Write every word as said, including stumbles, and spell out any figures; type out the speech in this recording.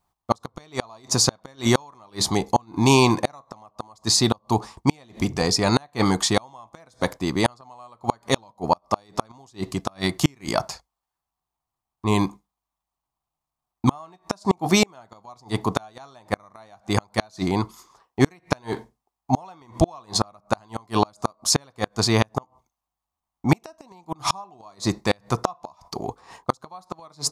koska peliala itsessään ja pelijournalismi on niin erottamattomasti sidottu mielipiteisiä, näkemyksiä, omaan perspektiiviin, ihan samalla lailla kuin vaikka elokuvat tai, tai musiikki tai kirjat. Niin mä oon nyt tässä niin kuin viime aikoina varsinkin, kun tää jälleen kerran räjähti ihan käsiin, yrittänyt molemmin puolin saada tähän jonkinlaista selkeyttä siihen, että no, mitä te niin kuin haluaisitte, että tapahtuu? Koska vastavuoroisesti